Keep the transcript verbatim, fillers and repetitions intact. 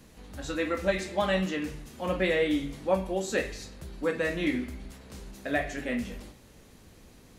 And so they've replaced one engine on a B A E one forty-six with their new electric engine.